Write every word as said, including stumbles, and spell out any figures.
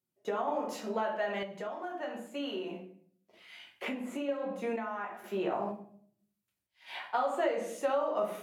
Don't let them in. Don't let them see. Conceal, do not feel. Elsa is so afraid.